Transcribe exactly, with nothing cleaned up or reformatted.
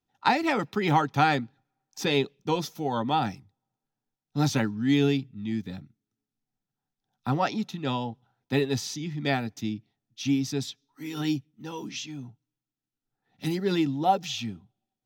I'd have a pretty hard time saying those four are mine unless I really knew them. I want you to know that in the sea of humanity, Jesus really knows you. And he really loves you.